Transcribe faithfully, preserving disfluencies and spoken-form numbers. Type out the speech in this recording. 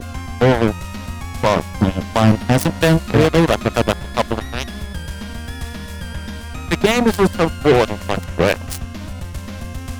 Oh, but mine hasn't been really like I've had like a couple of nights. The game is also boring my friends.